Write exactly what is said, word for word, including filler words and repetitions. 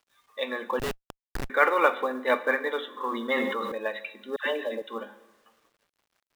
En el colegio Ricardo Lafuente aprende los rudimentos de la escritura y la lectura.